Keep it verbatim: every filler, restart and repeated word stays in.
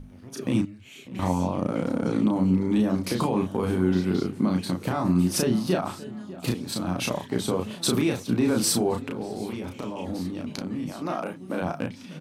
inte har någon egentlig koll på hur man liksom kan säga kring sådana här saker, så, så vet du, det är väldigt svårt att veta vad hon egentligen menar med det här.